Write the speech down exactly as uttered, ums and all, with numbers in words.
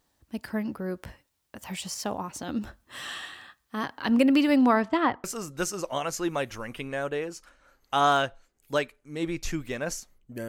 my current group, they're just so awesome. Uh, I'm going to be doing more of that. This is this is honestly my drinking nowadays. Uh, like maybe two Guinness. Yeah.